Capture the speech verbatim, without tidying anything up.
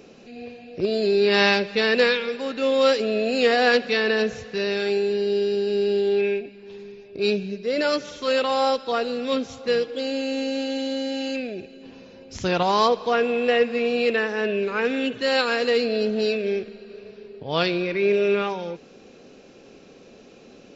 إياك نعبد وإياك نستعين اهدنا الصراط المستقيم صراط الذين أنعمت عليهم غير المغضوب